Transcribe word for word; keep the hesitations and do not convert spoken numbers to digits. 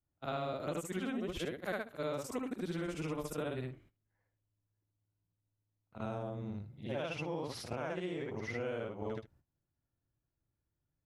А расскажи мне вообще, как, а, сколько ты живешь уже в Австралии? Um, я живу в Австралии уже вот